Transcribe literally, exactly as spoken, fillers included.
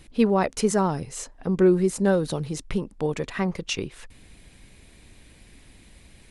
He wiped his eyes and blew his nose on his pink-bordered handkerchief.